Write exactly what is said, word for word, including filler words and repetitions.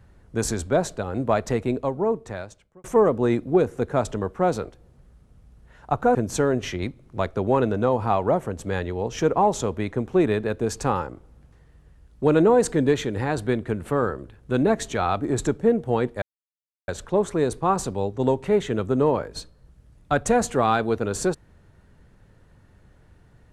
This is best done by taking a road test, preferably with the customer present. A concern sheet, like the one in the know-how reference manual, should also be completed at this time. When a noise condition has been confirmed, the next job is to pinpoint as closely as possible the location of the noise. A test drive with an assistant